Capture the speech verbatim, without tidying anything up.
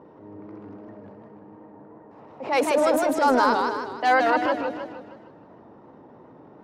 Okay, so once it's done that, there are a couple of